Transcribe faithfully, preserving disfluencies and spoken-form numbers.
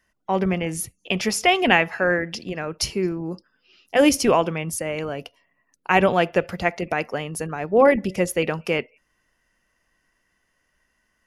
aldermen is interesting. And I've heard, you know, two, at least two aldermen say, like, I don't like the protected bike lanes in my ward because they don't get